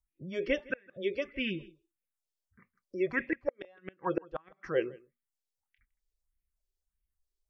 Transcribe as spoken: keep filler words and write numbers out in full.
you get the you get the you get the commandment or the doctrine